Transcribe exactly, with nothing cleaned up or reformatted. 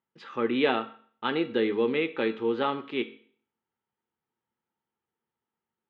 झडिया आनी दैवमे कैथोझाम के